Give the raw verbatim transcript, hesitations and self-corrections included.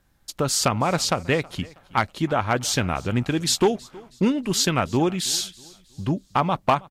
Samara Sadek, aqui da Rádio Senado. Ela entrevistou um dos senadores do Amapá.